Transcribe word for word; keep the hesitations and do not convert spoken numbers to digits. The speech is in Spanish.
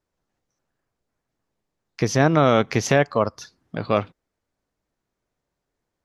Que sea, no, que sea corto, mejor.